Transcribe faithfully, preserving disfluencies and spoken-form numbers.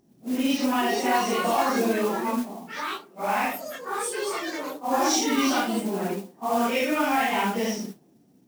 We need to understand the order where you come from. Right? Or should do something for me. Or everyone right now, just